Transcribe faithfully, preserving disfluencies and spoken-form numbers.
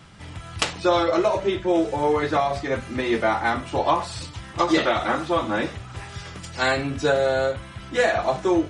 So a lot of people are always asking me about amps, or us, us yeah. about amps, aren't they? And uh, yeah, I thought